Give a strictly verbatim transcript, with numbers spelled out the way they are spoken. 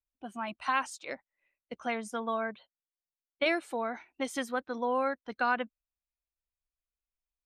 of my pasture, declares the Lord. Therefore, this is what the Lord, the God of